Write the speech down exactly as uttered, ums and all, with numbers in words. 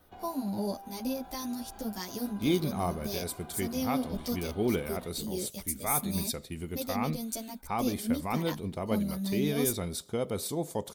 Jeden aber, der es betreten hat, und ich wiederhole, er hat es aus Privatinitiative getan, habe ich verwandelt und dabei die Materie seines Körpers so